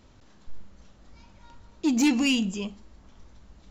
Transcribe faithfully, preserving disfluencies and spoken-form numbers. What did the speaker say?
иди выйди